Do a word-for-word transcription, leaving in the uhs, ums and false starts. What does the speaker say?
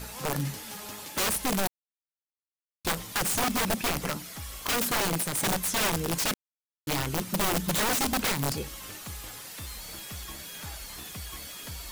Testi di Silvio Di Pietro. Consulenza, selezione e ricerche di Giuseppe Gangi.